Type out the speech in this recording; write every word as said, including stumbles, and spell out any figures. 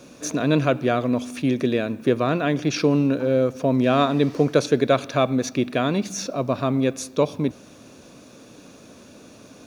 letzten eineinhalb Jahre noch viel gelernt. Wir waren eigentlich schon äh, vor einem Jahr an dem Punkt, dass wir gedacht haben, es geht gar nichts, aber haben jetzt doch mit